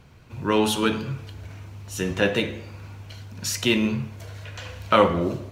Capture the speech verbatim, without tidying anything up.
Rosewood Synthetic Skin 二胡。